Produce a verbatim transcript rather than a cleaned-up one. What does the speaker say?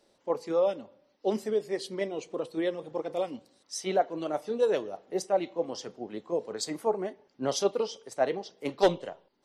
por ciudadano, once veces menos por asturiano que por catalán. Si la condonación de deuda es tal y como se publicó por ese informe, nosotros estaremos en contra.